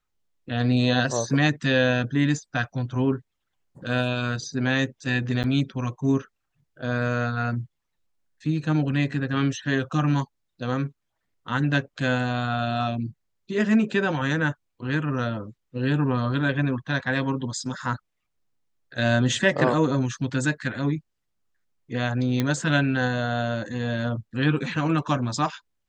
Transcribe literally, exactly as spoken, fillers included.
يعني اه طب. سمعت آه، بلاي ليست بتاع كنترول، آه، سمعت آه، ديناميت وراكور، آه، في كام أغنية كده كمان مش فاكر، كارما. تمام. عندك آه، في أغاني كده معينة، غير آه، غير غير الأغاني اللي قلت لك عليها برضو بسمعها. آه، مش فاكر اه أوي أو مش متذكر أوي. يعني مثلا آه، آه، غير إحنا قلنا كارما صح؟